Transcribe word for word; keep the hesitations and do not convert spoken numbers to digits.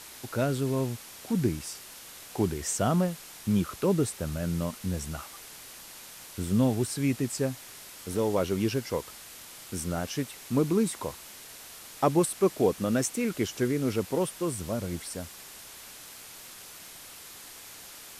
Указував кудись. Куди саме, ніхто достеменно не знав. «Знову світиться», – зауважив їжачок. «Значить, ми близько. Або спекотно настільки, що він уже просто зварився».